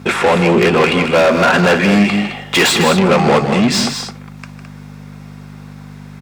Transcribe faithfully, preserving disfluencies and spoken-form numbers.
فانی و الهی و معنوی، جسمانی و مادی است.